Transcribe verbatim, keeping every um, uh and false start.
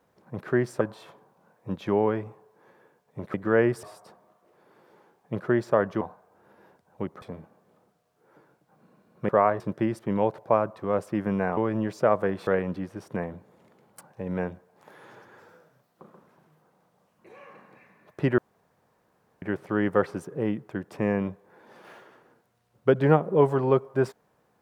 increase in joy, increase grace, increase our joy. We pray. May Christ and peace be multiplied to us even now. Joy in your salvation, pray in Jesus' name. Amen. Peter, Peter three, verses eight through ten. But do not overlook this